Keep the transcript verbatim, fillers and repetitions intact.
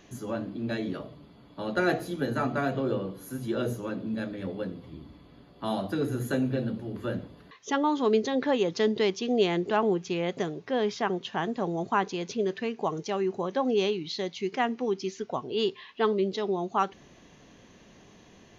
十万应该有，哦，大概基本上大概都有十几二十万，应该没有问题。哦，这个是深耕的部分。乡公所民政课也针对今年端午节等各项传统文化节庆的推广教育活动，也与社区干部集思广益，让民政文化